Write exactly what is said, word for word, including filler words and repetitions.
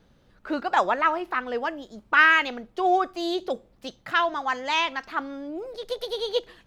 คือก็แบบว่าเล่าให้ฟังเลยว่านี่อีป้าเนี่ยมันจู้จี้จุกจิกเข้ามาวันแรกนะทำยิกยิกยิกยิก